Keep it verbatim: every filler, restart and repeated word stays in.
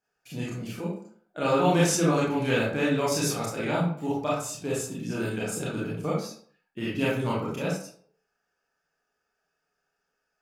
Puis comme il faut. Alors d'abord, merci d'avoir répondu à l'appel lancé sur Instagram pour participer à cet épisode anniversaire de Ben Fox, et bienvenue dans le podcast.